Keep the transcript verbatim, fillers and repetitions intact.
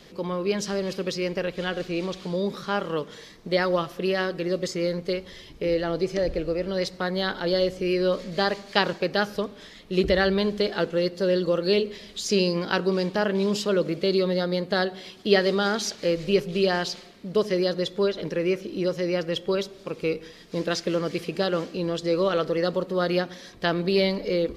Como bien sabe nuestro presidente regional, recibimos como un jarro de agua fría, querido presidente, eh, la noticia de que el Gobierno de España había decidido dar carpetazo literalmente al proyecto del Gorguel sin argumentar ni un solo criterio medioambiental y además eh, diez días doce días después, entre diez y doce días después, porque mientras que lo notificaron y nos llegó a la autoridad portuaria, también eh,